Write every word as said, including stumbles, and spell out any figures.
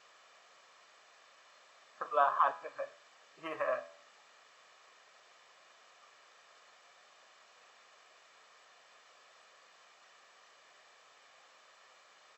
Sebelahan. Iya.